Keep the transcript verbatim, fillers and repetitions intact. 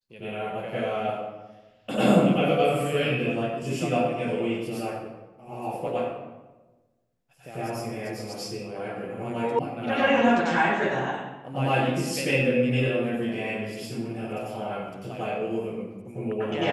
Yeah, like, uh, I have a friend that, like, just like the other week, he's like, oh, I've got like a thousand hours on my Steam library. And I'm like, like, you don't even have the time for that. I'm like, you could spend a minute on every game, you still wouldn't have enough time to play all of them. Yeah.